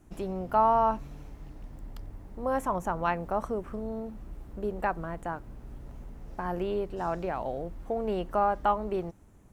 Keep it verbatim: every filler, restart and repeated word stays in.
จริงก็เมื่อ สองสาม วันก็คือเพิ่งบินกลับมาจากปารีสแล้วเดี๋ยวพรุ่งนี้ก็ต้องบิน